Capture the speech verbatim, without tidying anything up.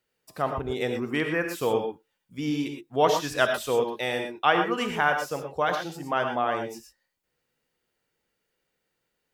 company and reviewed it. So we watched this episode, and I really had some questions in my mind